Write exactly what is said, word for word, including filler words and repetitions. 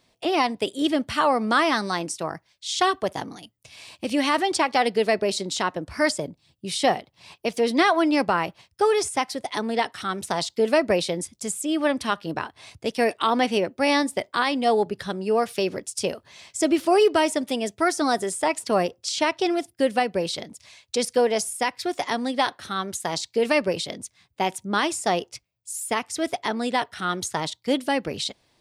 And they even power my online store, Shop with Emily. If you haven't checked out a Good Vibrations shop in person, you should. If there's not one nearby, go to sexwithemily.com slash good vibrations to see what I'm talking about. They carry all my favorite brands that I know will become your favorites too. So before you buy something as personal as a sex toy, check in with Good Vibrations. Just go to sexwithemily.com slash good vibrations. That's my site, sexwithemily.com slash good vibrations.